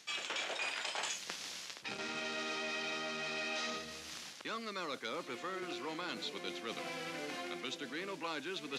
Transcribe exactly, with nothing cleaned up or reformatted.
Young America prefers romance with its rhythm, and Mister Green obliges with a